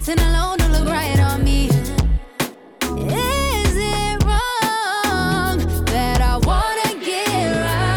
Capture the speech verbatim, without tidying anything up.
Sitting alone, don't look right on me. Is it wrong that I wanna get right?